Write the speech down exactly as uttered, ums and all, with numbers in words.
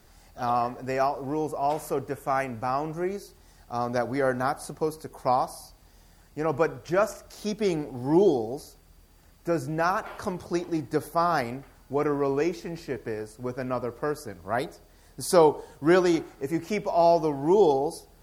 Um, they all, rules also define boundaries um, that we are not supposed to cross. You know, but just keeping rules does not completely define what a relationship is with another person, right? So really, if you keep all the rules,